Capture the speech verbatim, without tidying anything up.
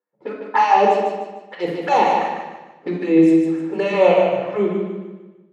to add an effect to this snare group.